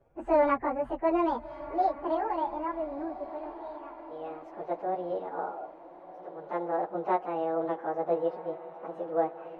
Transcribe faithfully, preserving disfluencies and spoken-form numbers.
Solo una cosa, secondo me le tre ore e nove minuti, quello che era... Ascoltatori, ho, sto montando la puntata e ho una cosa da dirvi, anzi due.